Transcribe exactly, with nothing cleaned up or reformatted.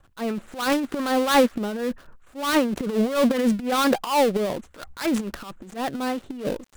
I am flying for my life, mother, flying to the world that is beyond all worlds, for Eisenkopf is at my heels."